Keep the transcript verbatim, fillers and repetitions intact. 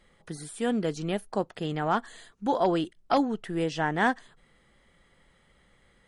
پزیسیۆن لە جنێڤ کۆبکەینەوە بۆ ئەوەی ئەو توێژانە